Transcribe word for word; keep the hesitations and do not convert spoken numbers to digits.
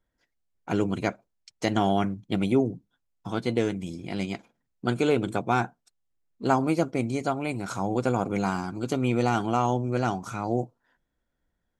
อารมณ์เหมือนกับจะนอนอย่ามายุ่งเขาจะเดินหนีอะไรเงี้ยมันก็เลยเหมือนกับว่าเราไม่จำเป็นที่จะต้องเล่นกับเขาตลอดเวลามันก็จะมีเวลาของเรามีเวลาของเขา